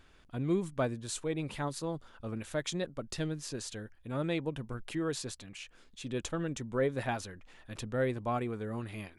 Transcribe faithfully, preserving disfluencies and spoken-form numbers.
Unmoved by the dissuading counsel of an affectionate but timid sister, and unable to procure assistance, she determined to brave the hazard, and to bury the body with her own hands.